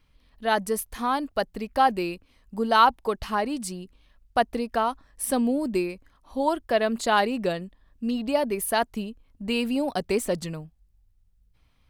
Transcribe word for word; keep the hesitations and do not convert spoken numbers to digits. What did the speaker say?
ਰਾਜਸਥਾਨ ਪੱਤ੍ਰਿਕਾ ਦੇ ਗੁਲਾਬ ਕੋਠਾਰੀ ਜੀ, ਪੱਤ੍ਰਿਕਾ ਸਮੂਹ ਦੇ ਹੋਰ ਕਰਮਚਾਰੀਗਣ, ਮੀਡੀਆ ਦੇ ਸਾਥੀ, ਦੇਵੀਓ ਅਤੇ ਸੱਜਣੋਂ!